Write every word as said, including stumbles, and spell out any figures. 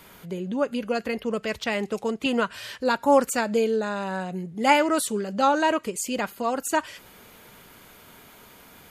del due virgola trentuno per cento. Continua la corsa dell'euro sul dollaro che si rafforza.